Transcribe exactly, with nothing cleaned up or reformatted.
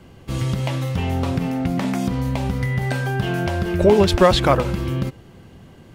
Cordless brush cutter.